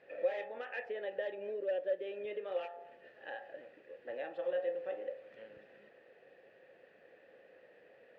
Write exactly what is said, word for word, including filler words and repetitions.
waaye bu ma agsee nag daal di muuruwaata day ñu di ma wax ah da ngay am soxla te du faju de